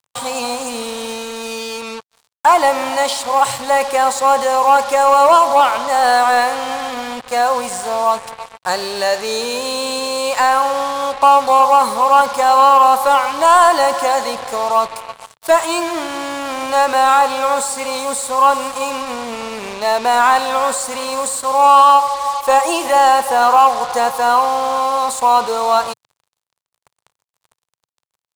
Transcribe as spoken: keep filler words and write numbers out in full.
ألم نشرح لك صدرك ووضعنا عنك وزرك الذي أنقض ظهرك ورفعنا لك ذكرك فإن مع العسر يسرا إن مع العسر يسرا فإذا فرغت فانصب